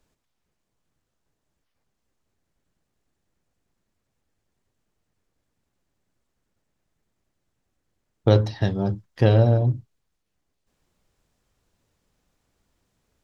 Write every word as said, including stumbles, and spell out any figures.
فتح مكة.